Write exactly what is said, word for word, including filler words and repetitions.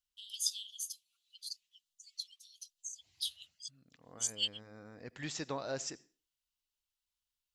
Ouais, euh, et plus c'est dans, ah, c'est